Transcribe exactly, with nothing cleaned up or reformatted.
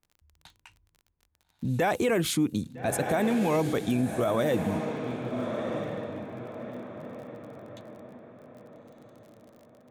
Da'irar shuɗi a tsakanin murabba'in rawaya biyu.